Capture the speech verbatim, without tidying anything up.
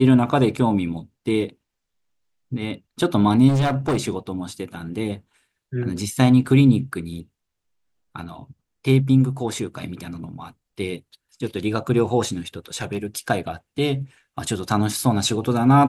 いる中で興味持って、で、ちょっとマネージャーっぽい仕事もしてたんで、あの、うん。実際にクリニックに、あの、テーピング講習会みたいなのもあって、ちょっと理学療法士の人と喋る機会があって、あ、ちょっと楽しそうな仕事だな